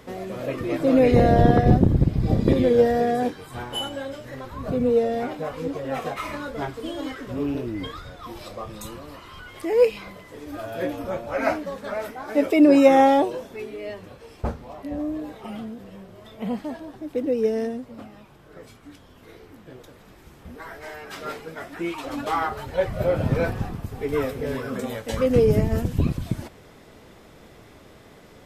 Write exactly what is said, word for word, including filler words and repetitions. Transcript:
Happy New Year. Happy New Year. Happy New Year. Hey. Happy New Year. Happy New Year. Happy New Year.